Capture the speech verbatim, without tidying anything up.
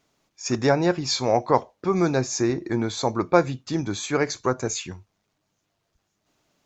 Ces dernières y sont encore peu menacées et ne semblent pas victimes de surexploitation.